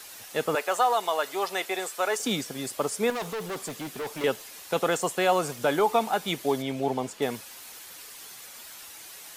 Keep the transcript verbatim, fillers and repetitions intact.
Это доказало молодежное первенство России среди спортсменов до двадцати трёх лет, которое состоялось в далеком от Японии Мурманске.